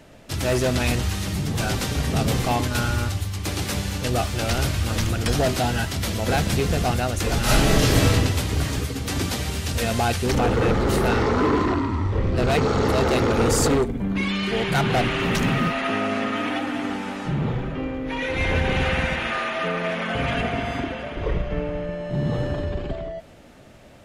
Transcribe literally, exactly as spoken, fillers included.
Razorman và một con uh, nhân vật nữa mà mình cũng quên tên rồi. Một lát trước cái con đó mình sẽ nói. Đây là ba chú ba chú này của chúng ta. Direct có trang bị siêu của Captain.